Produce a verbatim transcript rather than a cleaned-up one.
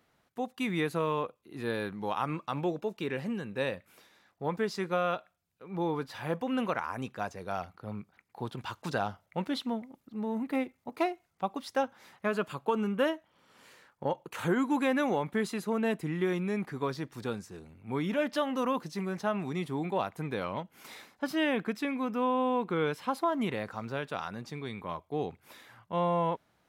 뽑기 위해서 이제 뭐 안 안 보고 뽑기를 했는데 원필 씨가 뭐 잘 뽑는 걸 아니까 제가 그럼 그거 좀 바꾸자. 원필 씨 뭐 뭐 흔쾌히 오케이 바꿉시다. 해서 바꿨는데 어 결국에는 원필 씨 손에 들려 있는 그것이 부전승. 뭐 이럴 정도로 그 친구는 참 운이 좋은 것 같은데요. 사실 그 친구도 그 사소한 일에 감사할 줄 아는 친구인 것 같고 어.